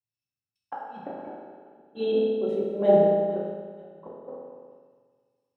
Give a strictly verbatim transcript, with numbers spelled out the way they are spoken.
Y posiblemente